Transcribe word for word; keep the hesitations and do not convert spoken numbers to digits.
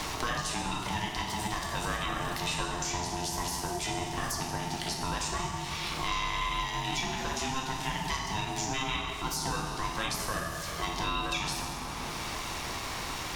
Patrzył internet na wydatkowania określone przez Ministerstwo Przedsiębiorstwa i Polityki Społecznej. Jeżeli chodzi o te priorytety, brzmienie odsyła tutaj Państwa do